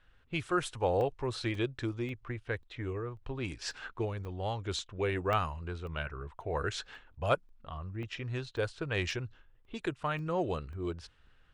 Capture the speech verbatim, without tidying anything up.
He first of all proceeded to the Prefecture of Police, going the longest way round as a matter of course, but on reaching his destination he could find no one who had